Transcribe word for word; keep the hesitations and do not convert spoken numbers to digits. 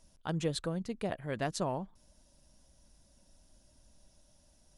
I'm just going to get her, that's all.